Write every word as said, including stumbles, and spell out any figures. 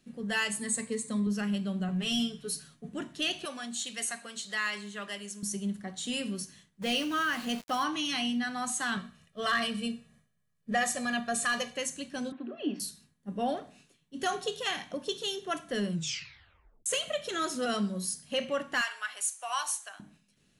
dificuldades nessa questão dos arredondamentos, o porquê que eu mantive essa quantidade de algarismos significativos, dei uma, retomem aí na nossa live da semana passada que está explicando tudo isso, tá bom? Então, o que que é, o que que é importante? Sempre que nós vamos reportar uma resposta,